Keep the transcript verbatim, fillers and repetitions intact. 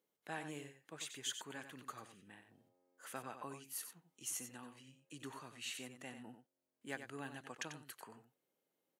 Panie, pośpiesz ku ratunkowi memu. Chwała Ojcu i Synowi i Duchowi Świętemu, jak była na początku,